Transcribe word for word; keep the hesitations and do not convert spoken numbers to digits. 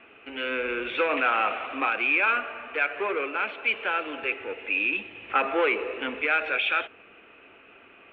În zona Maria, de acolo la Spitalul de Copii, apoi în Piața șapte